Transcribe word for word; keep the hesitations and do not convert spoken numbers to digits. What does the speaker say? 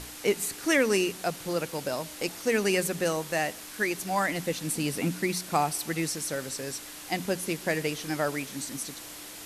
It's clearly a political bill. It clearly is a bill that creates more inefficiencies, increased costs, reduces services, and puts the accreditation of our regions into